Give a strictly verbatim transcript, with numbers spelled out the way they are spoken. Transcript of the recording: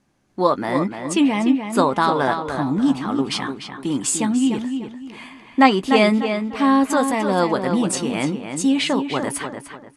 我们竟然走到了同一条路上，并相遇了。那一天，他坐在了我的面前，接受我的采访。